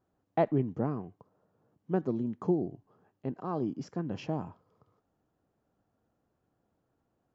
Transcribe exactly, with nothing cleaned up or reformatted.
Edwin Brown, Magdalene Khoo, and Ali Iskandar Shah.